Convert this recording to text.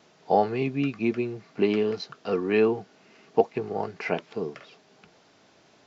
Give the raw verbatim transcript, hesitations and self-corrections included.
or maybe giving players A real Pokemon trackers